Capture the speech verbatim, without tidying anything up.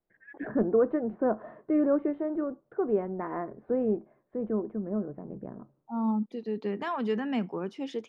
很多政策对于留学生就特别难，所以所以就就没有留在那边了。嗯，对对对，但我觉得美国确实挺